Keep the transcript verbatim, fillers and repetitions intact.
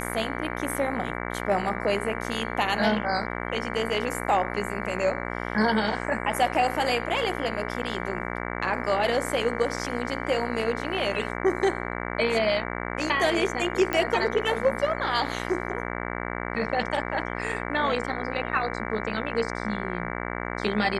sempre quis ser mãe. Tipo, é uma coisa que tá na Aham. lista de desejos tops, entendeu? Aham. Aí só que aí eu falei pra ele, eu falei, meu querido, agora eu sei o gostinho de ter o meu dinheiro. É, Então a cara, gente isso é tem que ver como que vai maravilhoso. funcionar. Não, isso é muito legal. Tipo, eu tenho amigas que, que os maridos